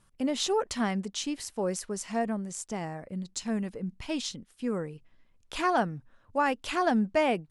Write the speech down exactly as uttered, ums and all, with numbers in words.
In a short time the chief's voice was heard on the stair in a tone of impatient fury. "Callum! Why, Callum Beg,